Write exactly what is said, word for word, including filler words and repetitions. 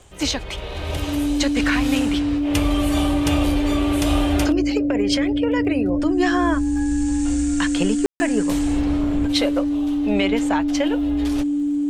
शक्ति जो दिखाई नहीं दी। तुम इतनी परेशान क्यों लग रही हो? तुम यहाँ अकेली क्यों खड़ी हो? चलो मेरे साथ चलो।